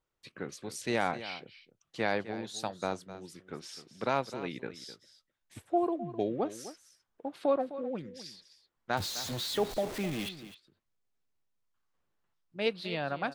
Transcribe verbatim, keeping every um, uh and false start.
Você acha que a evolução das músicas brasileiras foram boas ou foram ruins? No seu ponto de vista. Mediana, mas